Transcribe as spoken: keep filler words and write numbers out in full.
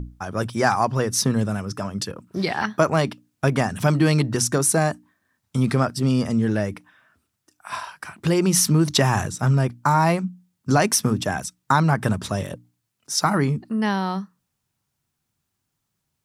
I'm like, yeah, I'll play it sooner than I was going to. Yeah. But like, again, if I'm doing a disco set and you come up to me and you're like, oh, God, play me smooth jazz. I'm like, I like smooth jazz. I'm not going to play it. Sorry. No.